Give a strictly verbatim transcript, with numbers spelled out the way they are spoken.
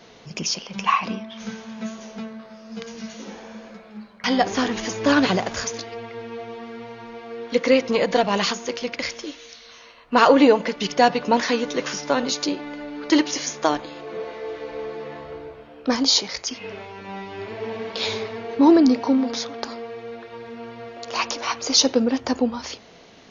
مثل شلة الحرير. هلأ صار الفستان على قد خصرك. لك ريتني اضرب على حظك لك اختي. معقول يوم كتبي كتابك ما نخيط لك فستان جديد وتلبسي فستاني؟ معلش يا اختي، المهم اني اكون مبسوطة. الحكي بحمزة شاب مرتب وما في